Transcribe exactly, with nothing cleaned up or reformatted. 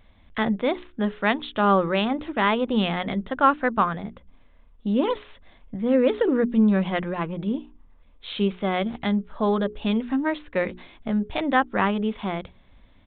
At this the French doll ran to Raggedy Ann and took off her bonnet. "Yes, there is a rip in your head, Raggedy," she said, and pulled a pin from her skirt and pinned up Raggedy's head.